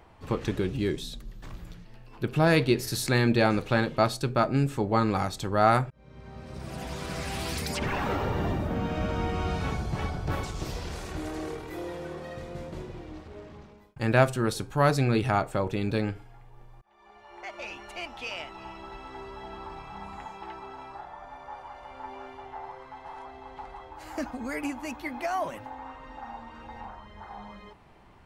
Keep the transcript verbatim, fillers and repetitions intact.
put to good use. The player gets to slam down the Planet Buster button for one last hurrah. And after a surprisingly heartfelt ending, hey, Tin Can! Where do you think you're going?